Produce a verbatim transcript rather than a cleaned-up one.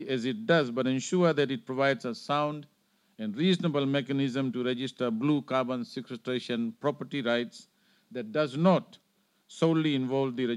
as it does, but ensure that it provides a sound and reasonable mechanism to register blue carbon sequestration property rights that does not solely involve the